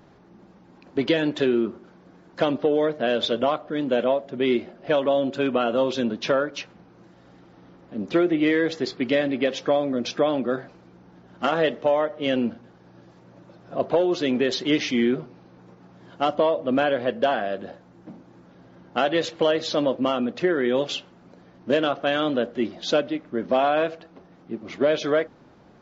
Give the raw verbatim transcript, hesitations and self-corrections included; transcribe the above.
began to come forth as a doctrine that ought to be held on to by those in the church. And through the years, this began to get stronger and stronger. I had part in opposing this issue. I thought the matter had died. I displaced some of my materials. Then I found that the subject revived. It was resurrected.